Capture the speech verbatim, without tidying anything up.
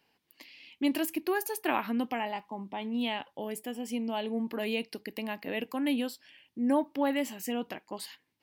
Mientras que tú estás trabajando para la compañía o estás haciendo algún proyecto que tenga que ver con ellos, no puedes hacer otra cosa.